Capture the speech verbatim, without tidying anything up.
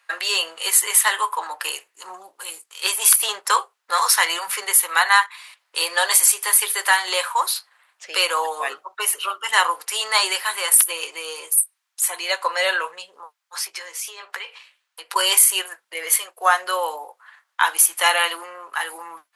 también es, es algo como que es distinto, ¿no? Salir un fin de semana, eh, no necesitas irte tan lejos, sí, pero rompes, rompes la rutina y dejas de, de, de salir a comer en los mismos sitios de siempre. Y puedes ir de vez en cuando a visitar algún, algún